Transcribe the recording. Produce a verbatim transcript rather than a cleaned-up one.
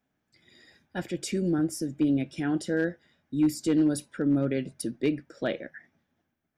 After two months of being a counter, Houston was promoted to big player.